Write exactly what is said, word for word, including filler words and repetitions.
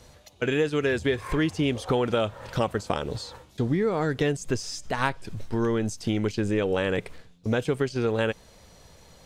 But it is what it is. We have three teams going to the conference finals. So we are against the stacked Bruins team, which is the Atlantic. Metro versus Atlantic.